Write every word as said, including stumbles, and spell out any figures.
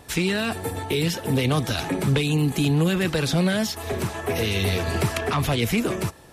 La es de nota. veintinueve personas eh, han fallecido.